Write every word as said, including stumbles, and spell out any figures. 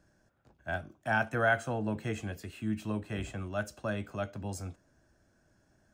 at, at their actual location. It's a huge location. Let's Play Collectibles and